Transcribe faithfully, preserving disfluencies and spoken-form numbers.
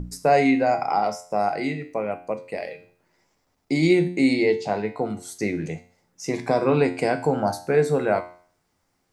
ir a, hasta ir y pagar parqueadero, ir y echarle combustible. Si el carro le queda con más peso, le va